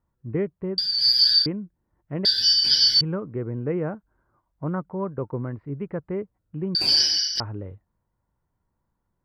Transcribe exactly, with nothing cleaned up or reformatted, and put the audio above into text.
date ᱛᱮᱫ ᱵᱤᱱ ᱮᱸᱰᱮ ᱦᱤᱞᱳᱜ ᱜᱮᱵᱤᱱ ᱞᱟᱹᱭᱟ ᱚᱱᱟ ᱠᱚ ᱰᱚᱠᱩᱢᱮᱱᱴᱥ ᱤᱫᱤ ᱠᱟᱛᱮ ᱞᱤᱧ ᱛᱟᱦᱞᱮ